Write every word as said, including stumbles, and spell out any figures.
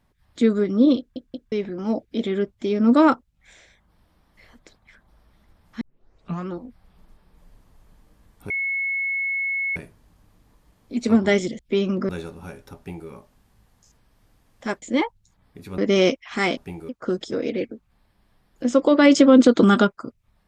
十分に水分を入れるっていうのが、あの、はい。一番あ、大事です。タッピング、大丈夫。はい。タッピングがタップですね。一番、タッで、はい。ピング。空気を入れる。そこが一番ちょっと長く